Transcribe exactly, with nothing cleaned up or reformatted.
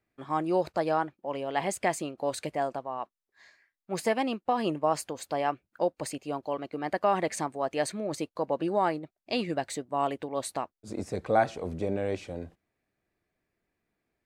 Vanhaan johtajaan oli jo lähes käsin kosketeltavaa. Musevenin pahin vastustaja, opposition kolmekymmentäkahdeksanvuotias muusikko Bobi Wine, ei hyväksy vaalitulosta. It's a clash of generation.